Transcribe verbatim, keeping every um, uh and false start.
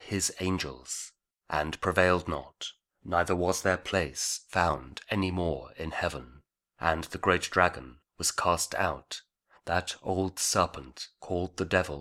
his angels, and prevailed not, neither was their place found any more in heaven. And the great dragon was cast out, that old serpent called the devil